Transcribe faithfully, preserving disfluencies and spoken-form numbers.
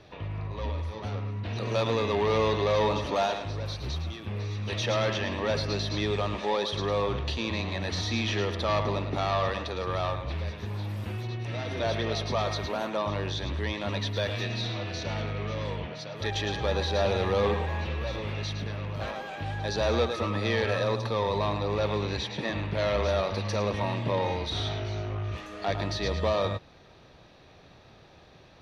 The level of the world low and flat. The charging, restless, mute, unvoiced road, keening in a seizure of turbulent power into the route. Fabulous plots of landowners and green unexpecteds. Ditches by the side of the road. As I look from here to Elko along the level of this pin parallel to telephone poles, I can see a bug.